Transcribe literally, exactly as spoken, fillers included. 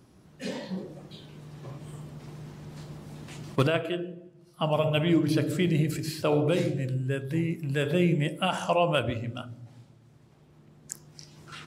ولكن أمر النبي بتكفينه في الثوبين اللذين أحرم بهما.